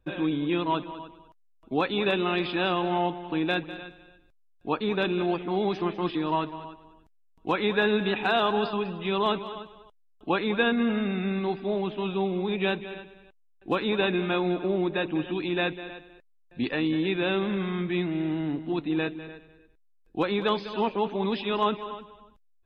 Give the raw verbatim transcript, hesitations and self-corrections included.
سيرت وإذا العشار عطلت وإذا الوحوش حشرت وإذا البحار سجرت وإذا النفوس زوجت وإذا الموءودة سئلت بأي ذنب قتلت وإذا الصحف نشرت